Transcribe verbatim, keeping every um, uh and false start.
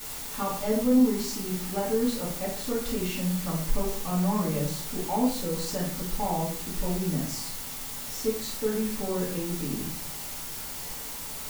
how Edwin received letters of exhortation from Pope Honorius, who also sent to Paul to Paulinus, six thirty-four A D.